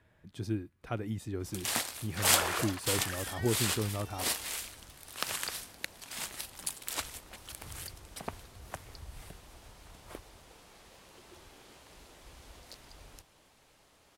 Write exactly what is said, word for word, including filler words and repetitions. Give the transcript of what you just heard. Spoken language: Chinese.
就是他的意思就是你很难去搜寻到他，或者是你搜寻到他。